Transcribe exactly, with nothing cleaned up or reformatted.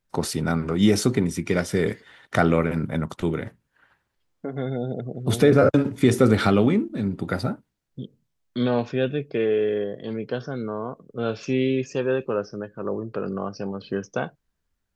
cocinando. Y eso que ni siquiera hace calor en, en octubre. ¿Ustedes hacen fiestas de Halloween en tu casa? No, fíjate que en mi casa no. O sea, sí, sí había decoración de Halloween, pero no hacíamos fiesta.